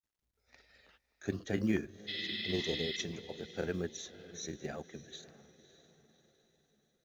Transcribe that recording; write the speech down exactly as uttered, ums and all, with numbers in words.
Continue in the direction of the pyramids, said the alchemist.